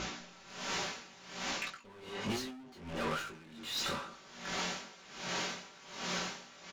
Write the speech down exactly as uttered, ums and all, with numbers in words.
Извините меня, Ваше Величество.